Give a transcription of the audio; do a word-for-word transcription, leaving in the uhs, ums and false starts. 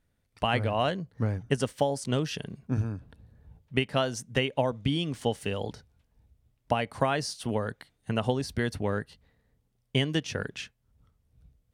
by right. God right. is a false notion mm-hmm. because they are being fulfilled by Christ's work and the Holy Spirit's work in the church